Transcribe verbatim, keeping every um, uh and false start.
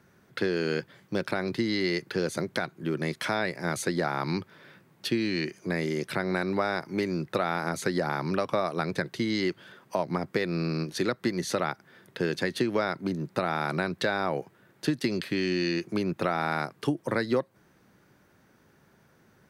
เธอเมื่อครั้งที่เธอสังกัดอยู่ในค่ายอาสยามชื่อในครั้งนั้นว่ามินตราอาสยามแล้วก็หลังจากที่ออกมาเป็นศิลปินอิสระเธอใช้ชื่อว่ามินตราน่านเจ้าชื่อจริงคือมินตราธุรยศ